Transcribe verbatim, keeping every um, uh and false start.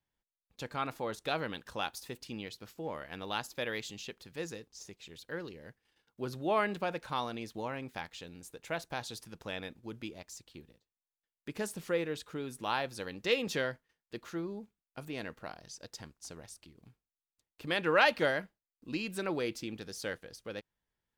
Turkanafor's government collapsed fifteen years before, and the last Federation ship to visit, six years earlier, was warned by the colony's warring factions that trespassers to the planet would be executed. Because the freighter's crew's lives are in danger, the crew of the Enterprise attempts a rescue. Commander Riker leads an away team to the surface, where they